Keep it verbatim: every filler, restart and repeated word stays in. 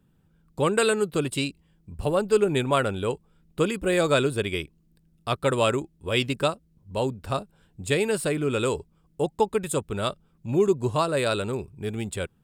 కొండలను తొలిచి భవంతుల నిర్మాణంలో తొలి ప్రయోగాలు జరిగాయి, అక్కడ వారు వైదిక, బౌద్ధ, జైన శైలులలో ఒక్కొక్కటి చొప్పున మూడు గుహాలయాలను నిర్మించారు.